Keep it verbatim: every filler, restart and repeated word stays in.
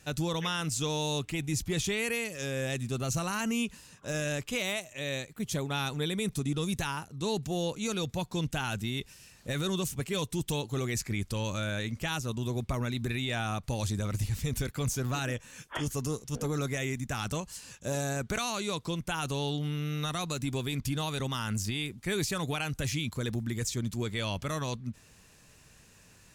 tuo romanzo Che dispiacere, eh, edito da Salani, eh, che è, eh, qui c'è una, un elemento di novità. Dopo, io le ho un po' contati, è venuto perché io ho tutto quello che hai scritto eh, in casa, ho dovuto comprare una libreria apposita praticamente per conservare tutto, tu, tutto quello che hai editato, eh, però io ho contato una roba tipo ventinove romanzi, credo che siano quarantacinque le pubblicazioni tue che ho, però no,